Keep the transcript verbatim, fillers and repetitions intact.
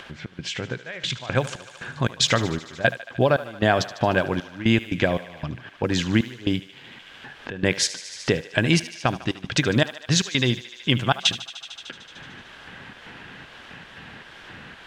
stroke. That's actually quite helpful. I struggle with that. What I need now is to find out what is really going on, what is really the next step, and is something particular. Now, this is where you need information.